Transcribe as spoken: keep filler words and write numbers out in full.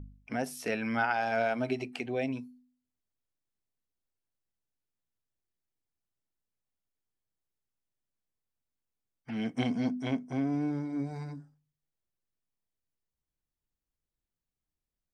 مثل مع ماجد الكدواني.